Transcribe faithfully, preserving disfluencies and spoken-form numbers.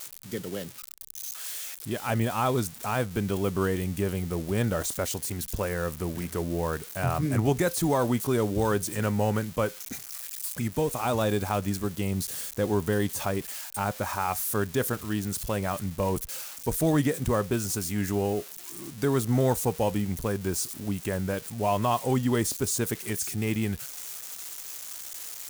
get the win. Yeah, I mean, I was, I've been deliberating giving the Wind our Special Teams Player of the Week award. Um, mm-hmm. And we'll get to our weekly awards in a moment, but you both highlighted how these were games that were very tight at the half for different reasons playing out in both. Before we get into our business as usual, there was more football being played this weekend that, while not O U A specific, it's Canadian